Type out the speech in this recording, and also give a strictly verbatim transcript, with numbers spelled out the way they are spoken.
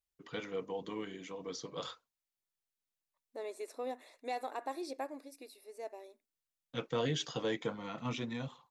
Après, je vais à Bordeaux et je repasse au bar. Non, mais c'est trop bien. Mais attends, à Paris, j'ai pas compris ce que tu faisais à Paris. À Paris, je travaille comme euh, ingénieur.